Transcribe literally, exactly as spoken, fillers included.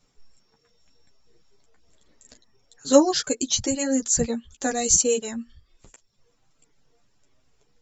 золушка и четыре рыцаря вторая серия